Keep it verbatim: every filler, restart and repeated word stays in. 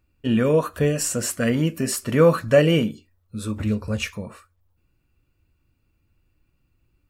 «Легкое состоит из трех долей», — зубрил Клочков.